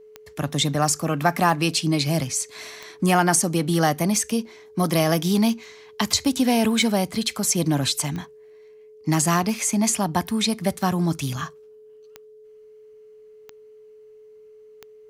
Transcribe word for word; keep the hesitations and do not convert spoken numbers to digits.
protože byla skoro dvakrát větší než Harris. Měla na sobě bílé tenisky, modré legíny a třpitivé růžové tričko s jednorožcem. Na zádech si nesla batůžek ve tvaru motýla.